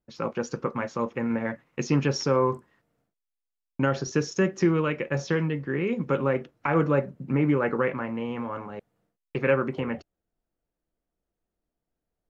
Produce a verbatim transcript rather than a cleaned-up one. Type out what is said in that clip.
myself just to put myself in there. It seemed just so narcissistic to like a certain degree, but like I would like maybe like write my name on like if it ever became a